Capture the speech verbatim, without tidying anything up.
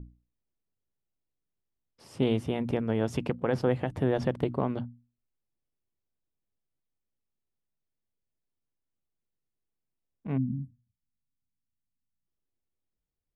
Sí, sí, entiendo yo. Así que por eso dejaste de hacer taekwondo. Mm.